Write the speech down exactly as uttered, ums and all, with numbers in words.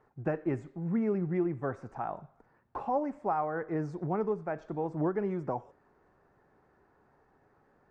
that is really, really versatile. Cauliflower is one of those vegetables. We're going to use the